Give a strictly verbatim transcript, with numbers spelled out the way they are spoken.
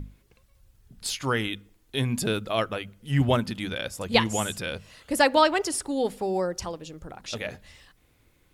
straight into art, like you wanted to do this, like yes. you wanted to. Because I well, I went to school for television production. Okay.